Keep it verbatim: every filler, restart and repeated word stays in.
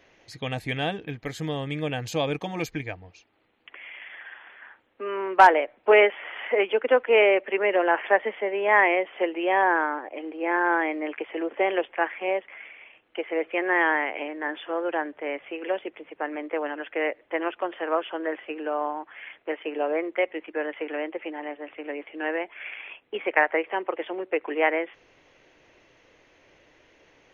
Clásico nacional el próximo domingo en Ansó. A ver cómo lo explicamos. Mm, vale, pues eh, yo creo que primero la frase ese día es el día, el día en el que se lucen los trajes que se vestían a, en Ansó durante siglos y principalmente, bueno, los que tenemos conservados son del siglo del siglo veinte, principios del siglo veinte, finales del siglo diecinueve, y se caracterizan porque son muy peculiares.